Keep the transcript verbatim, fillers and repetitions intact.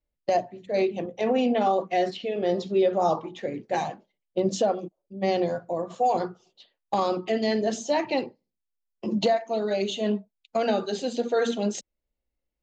that betrayed him. And we know as humans, we have all betrayed God in some manner or form. Um, and then the second declaration, oh no, this is the first one.